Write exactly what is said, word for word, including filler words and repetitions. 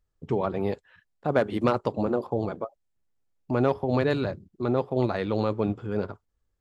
จั่วอะไรเงี้ยถ้าแบบหิมะตกมันก็คงแบบว่ามันก็คงไม่ได้แหละมันก็คงไหลลงมาบนพื้นนะครับ